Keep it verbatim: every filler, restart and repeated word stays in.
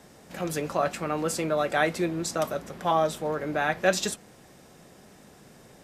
comes in clutch when I'm listening to like iTunes and stuff. That's the pause, forward and back. That's just